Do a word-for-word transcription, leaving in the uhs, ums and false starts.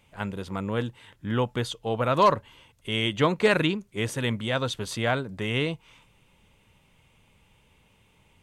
Andrés Manuel López Obrador. Eh, John Kerry es el enviado especial de